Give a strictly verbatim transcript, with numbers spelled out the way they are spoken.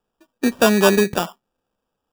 y Tangolita.